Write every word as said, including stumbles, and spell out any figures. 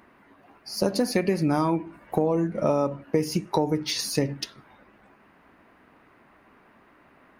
Such a set is now called a Pesicovitch set.